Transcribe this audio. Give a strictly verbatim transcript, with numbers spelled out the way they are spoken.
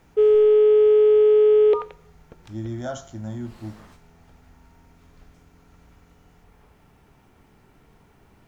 Деревяшки на ютуб.